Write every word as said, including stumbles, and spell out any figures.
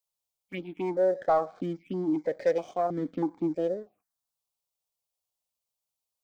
Vegetable cow feces is the traditional native cuisine.